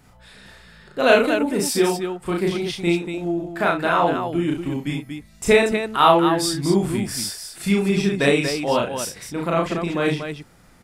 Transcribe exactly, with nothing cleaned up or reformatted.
Galera, o que aconteceu foi que a gente tem o canal do YouTube ten hours Movies, filmes de dez horas. Ele é um canal que já tem mais de